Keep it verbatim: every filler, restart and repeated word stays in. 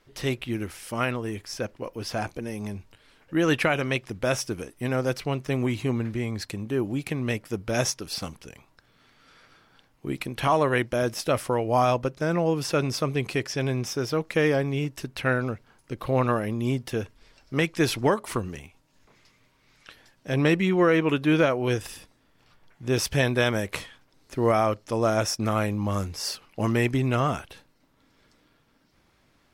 take you to finally accept what was happening and really try to make the best of it. You know, that's one thing we human beings can do. We can make the best of something. We can tolerate bad stuff for a while, but then all of a sudden something kicks in and says, okay, I need to turn the corner. I need to make this work for me. And maybe you were able to do that with this pandemic throughout the last nine months, or maybe not.